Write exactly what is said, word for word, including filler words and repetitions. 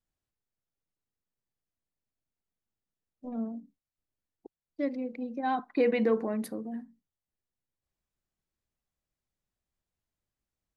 हम्म। चलिए ठीक है, आपके भी दो पॉइंट्स हो गए।